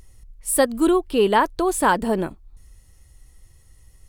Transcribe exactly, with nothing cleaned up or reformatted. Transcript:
सद्गुरू केला तो साधन।